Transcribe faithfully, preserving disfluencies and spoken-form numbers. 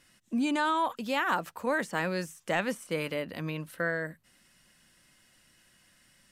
You know, yeah, of course. I was devastated. I mean, for